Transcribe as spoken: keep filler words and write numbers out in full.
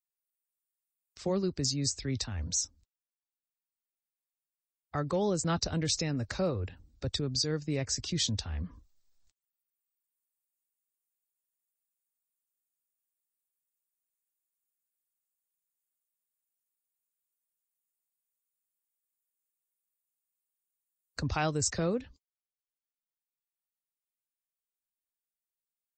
For loop is used three times. Our goal is not to understand the code, but to observe the execution time. Compile this code.